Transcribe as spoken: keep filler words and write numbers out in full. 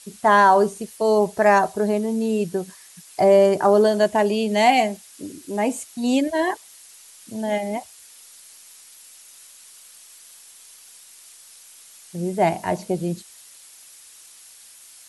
e tal, e se for para o Reino Unido, é, a Holanda tá ali, né, na esquina, né? Pois é, acho que a gente